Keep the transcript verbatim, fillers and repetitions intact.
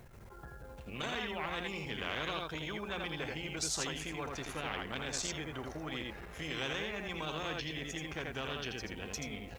ما يعانيه العراقيون من لهيب الصيف وارتفاع مناسيب الدخول في غليان مراجل تلك الدرجة التي